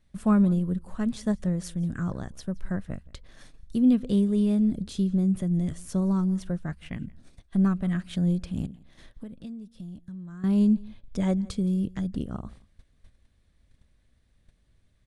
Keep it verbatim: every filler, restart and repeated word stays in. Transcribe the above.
Conformity would quench the thirst for new outlets for perfect, even if alien achievements in this, so long as perfection had not been actually attained, would indicate a mind dead to the ideal.